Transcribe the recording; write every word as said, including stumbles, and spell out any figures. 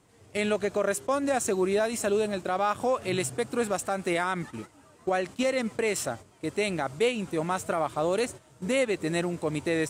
En lo que corresponde a seguridad y salud en el trabajo, el espectro es bastante amplio. Cualquier empresa que tenga veinte o más trabajadores debe tener un comité de